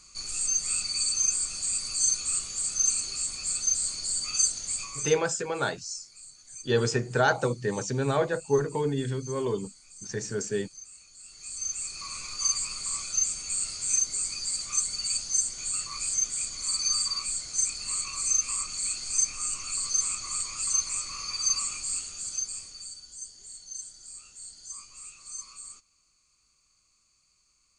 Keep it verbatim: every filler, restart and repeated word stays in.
Temas semanais. E aí você trata o tema semanal de acordo com o nível do aluno. Não sei se você.